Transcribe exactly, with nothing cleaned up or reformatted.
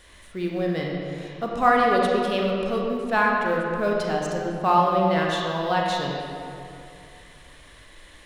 Free Women, a party which became a potent factor of protest in the following national election.